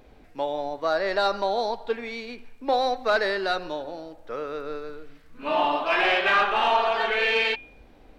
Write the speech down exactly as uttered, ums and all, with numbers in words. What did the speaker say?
Mon valet la monte, lui, mon valet la monte. Mon valet la monte, lui.